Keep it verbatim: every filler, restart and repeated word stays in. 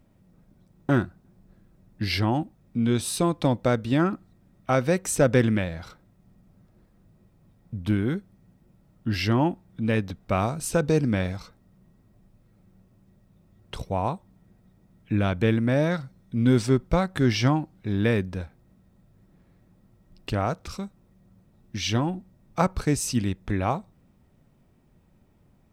un. Jean ne s'entend pas bien avec sa belle-mère. deux. Jean n'aide pas sa belle-mère. trois. La belle-mère ne veut pas que Jean l'aide. quatre. Jean apprécie les plats.